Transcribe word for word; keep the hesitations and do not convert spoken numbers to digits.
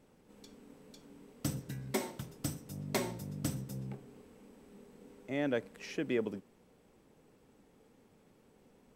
And I should be able to